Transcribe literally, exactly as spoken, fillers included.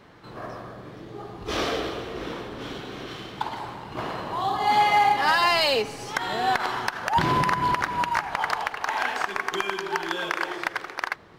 Nice. Yeah. That's a good lift.